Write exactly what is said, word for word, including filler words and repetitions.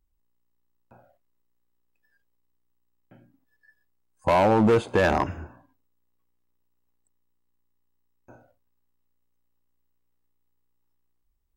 Follow this down.